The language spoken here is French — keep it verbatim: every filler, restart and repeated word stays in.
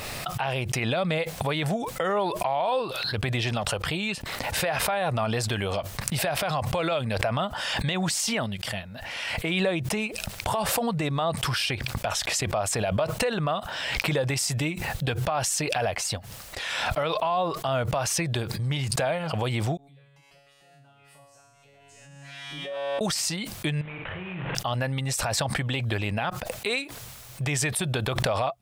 arrêté là, mais voyez-vous, Earl Hall, le P D G de l'entreprise, fait affaire dans l'Est de l'Europe. Il fait affaire en Pologne notamment, mais aussi en Ukraine. Et il a été profondément touché par ce qui s'est passé là-bas, tellement qu'il a décidé de passer à l'action. Earl Hall a un passé de militaire, voyez-vous. Il a aussi une maîtrise en administration publique de l'E N A P et des études de doctorat